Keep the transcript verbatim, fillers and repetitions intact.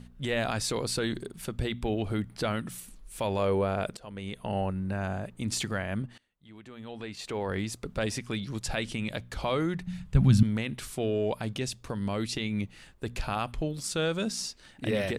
Yeah, I saw. So for people who don't f- follow uh, Tommy on uh, Instagram, you were doing all these stories, but basically you were taking a code that was meant for, I guess, promoting the carpool service, and yeah. you